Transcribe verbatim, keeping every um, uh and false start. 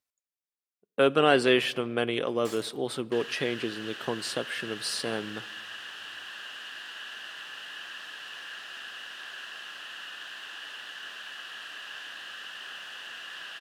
Urbanization of many Alevis also brought changes in the conception of Sem.